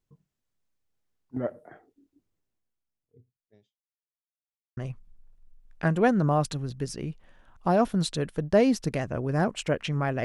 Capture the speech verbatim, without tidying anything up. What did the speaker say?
لا. And when the master was busy, I often stood for days together without stretching my legs